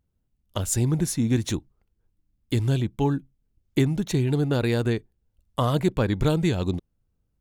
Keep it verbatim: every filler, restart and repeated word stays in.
Assignment സ്വീകരിച്ചു, എന്നാൽ ഇപ്പോൾ എന്തുചെയ്യണമെന്ന് അറിയാതെ ആകെ പരിഭ്രാന്തിയാകുന്നു.